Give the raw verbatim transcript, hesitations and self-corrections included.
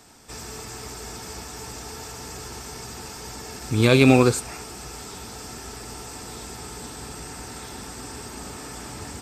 土産物ですね。